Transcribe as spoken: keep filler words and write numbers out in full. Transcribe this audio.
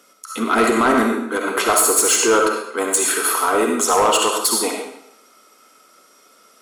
Im Allgemeinen werden Cluster zerstört, wenn sie für freien Sauerstoff zugänglich sind.